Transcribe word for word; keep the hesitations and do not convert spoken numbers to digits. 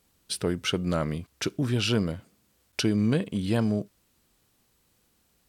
stoi przed nami. Czy uwierzymy? Czy my Jemu